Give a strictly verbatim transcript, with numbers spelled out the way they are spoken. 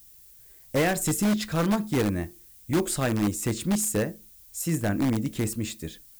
Eğer sesini çıkarmak yerine yok saymayı seçmişse sizden ümidi kesmiştir.